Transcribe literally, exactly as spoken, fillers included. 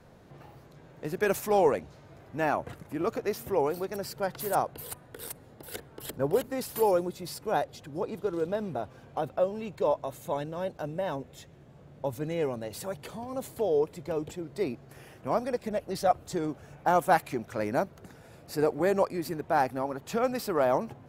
is a bit of flooring. Now, if you look at this flooring, we're going to scratch it up. Now, with this flooring, which is scratched, what you've got to remember, I've only got a finite amount of veneer on there, so I can't afford to go too deep. Now, I'm going to connect this up to our vacuum cleaner so that we're not using the bag. Now, I'm going to turn this around